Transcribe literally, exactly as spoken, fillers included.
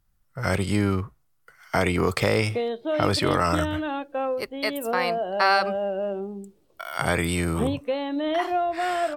Are you are you okay? How is your arm? It, it's fine. Um, are you